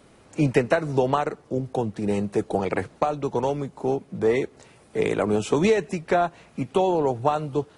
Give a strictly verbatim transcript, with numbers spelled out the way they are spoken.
intentar domar un continente con el respaldo económico de eh, la Unión Soviética y todos los bandos